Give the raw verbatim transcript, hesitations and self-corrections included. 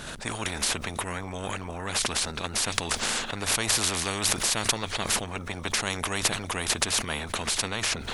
The audience had been growing more and more restless and unsettled, and the faces of those that sat on the platform had been betraying greater and greater dismay and consternation.